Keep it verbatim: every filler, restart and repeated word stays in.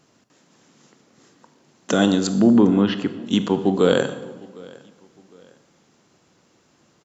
танец бубы мышки и попугая